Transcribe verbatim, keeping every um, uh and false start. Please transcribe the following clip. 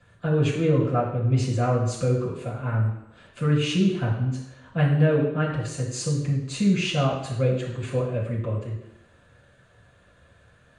I was real glad when Missus Allen spoke up for Anne, for if she hadn't, I know I'd have said something too sharp to Rachel before everybody.